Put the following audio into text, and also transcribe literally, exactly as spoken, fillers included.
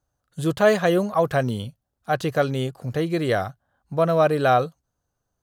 जुथाइ हायुं आवथानि आथिखालनि खुंथाइगिरिया बनवारीलाल